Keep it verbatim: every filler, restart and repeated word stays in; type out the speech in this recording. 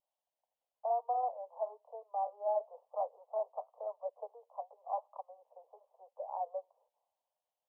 Irma and Hurricane Maria destroyed infrastructure, virtually cutting off communications with the islands.